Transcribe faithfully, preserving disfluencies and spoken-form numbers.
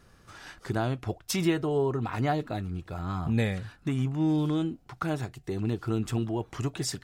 그다음에 복지제도를 많이 할 거 아닙니까? 네. 근데 이분은 북한에서 왔기 때문에 그런 정보가 부족했을